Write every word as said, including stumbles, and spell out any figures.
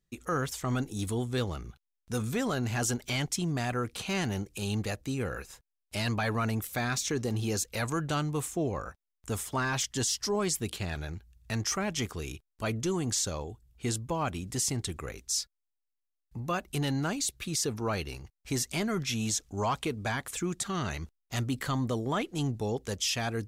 the Earth from an evil villain. The villain has an antimatter cannon aimed at the Earth, and by running faster than he has ever done before, the Flash destroys the cannon, and tragically, by doing so, his body disintegrates. But in a nice piece of writing, his energies rocket back through time and become the lightning bolt that shattered